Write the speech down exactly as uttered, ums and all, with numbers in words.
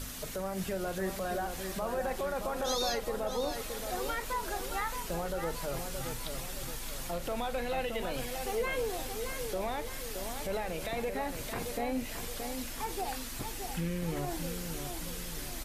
बर्तमान झील लादे पड़ा बाबू एटा कोन कोनटा लगा आइतिर बाबू टमाटो गछ और टमाटो हेलानी कि नहीं टमाटो हेलानी काई देखा काई हम